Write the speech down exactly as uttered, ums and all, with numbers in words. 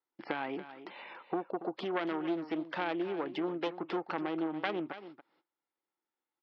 Zai, huku kukiwa na ulinzi mkali, wajumbe kutoka maeneo mbalimbali